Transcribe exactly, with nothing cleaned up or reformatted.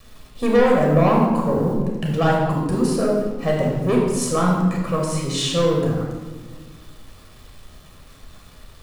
He wore a long coat and, like Kutuzov, had a whip slung across his shoulder.